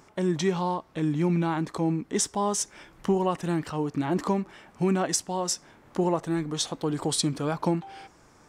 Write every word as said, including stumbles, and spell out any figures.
الجهة اليمنى عندكم اسباس بور لا ترانك. خوتنا عندكم هنا اسباس بور لا ترانك باش تحطوا لي كوستيم تاعكم.